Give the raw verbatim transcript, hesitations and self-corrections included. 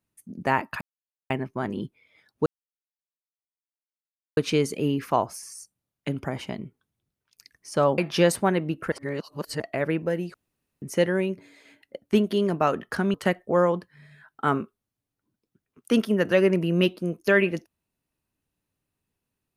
that kind of money, which is a false impression. So I just want to be critical to everybody considering, thinking about coming tech world, um, thinking that they're going to be making thirty to